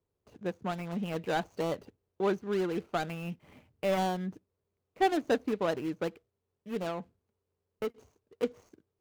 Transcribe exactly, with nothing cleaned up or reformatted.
this morning when he addressed it was really funny and kind of sets people at ease. Like, you know, it's it's